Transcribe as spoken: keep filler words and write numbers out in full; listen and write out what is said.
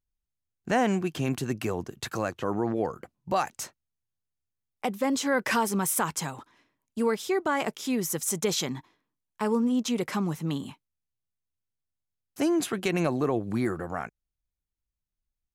Then we came to the guild to collect our reward, but... Adventurer Kazuma Sato, you are hereby accused of sedition. I will need you to come with me. Things were getting a little weird around.